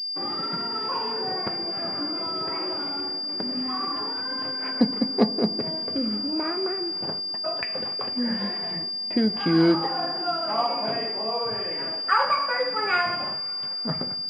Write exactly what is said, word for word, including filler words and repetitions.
Too cute.